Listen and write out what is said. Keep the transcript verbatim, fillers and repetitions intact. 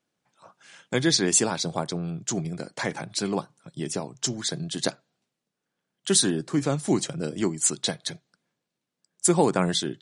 啊，那这是希腊神话中著名的泰坦之乱，也叫诸神之战。这是推翻父权的又一次战争，最后当然是